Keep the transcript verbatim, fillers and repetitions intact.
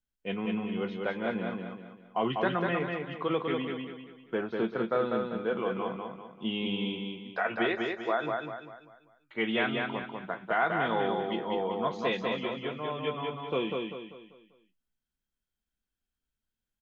en un universo tan grande, ¿no? Ahorita no me explico lo que vi, pero estoy tratando de entenderlo, ¿no? Y tal vez, igual, querían con- contactarme o, vi- o no sé, ¿no? Yo, yo no, yo no soy